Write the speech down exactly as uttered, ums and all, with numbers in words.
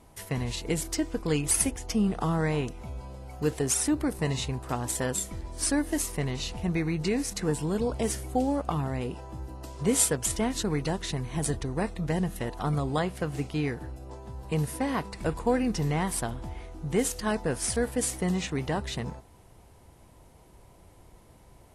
Finish is typically sixteen R A. With the super finishing process, surface finish can be reduced to as little as four R A. This substantial reduction has a direct benefit on the life of the gear. In fact, according to NASA, this type of surface finish reduction